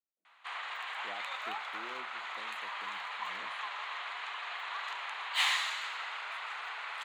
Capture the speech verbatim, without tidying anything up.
Quatro pessoas estão tocando instrumento.